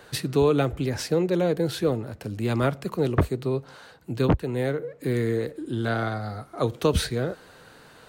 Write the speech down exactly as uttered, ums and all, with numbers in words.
Solicitó la ampliación de la detención hasta el día martes con el objeto de obtener eh, la autopsia